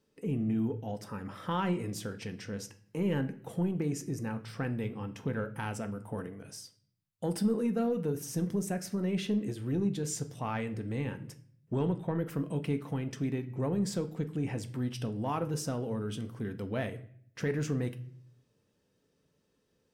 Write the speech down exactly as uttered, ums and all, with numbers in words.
a new all-time high in search interest, and Coinbase is now trending on Twitter as I'm recording this. Ultimately, though, the simplest explanation is really just supply and demand. Will McCormick from OKCoin tweeted, "Growing so quickly has breached a lot of the sell orders and cleared the way. Traders were making